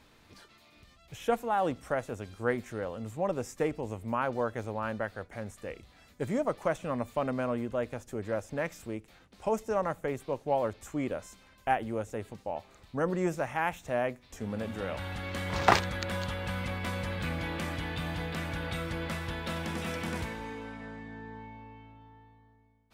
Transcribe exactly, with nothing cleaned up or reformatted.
The Shuffle Alley press is a great drill and is one of the staples of my work as a linebacker at Penn State. If you have a question on a fundamental you'd like us to address next week, post it on our Facebook wall or tweet us at U S A Football. Remember to use the hashtag two minute drill.